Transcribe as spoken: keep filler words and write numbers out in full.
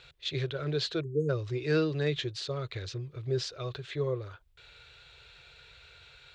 She had understood well the ill-natured sarcasm of Miss Altifiorla.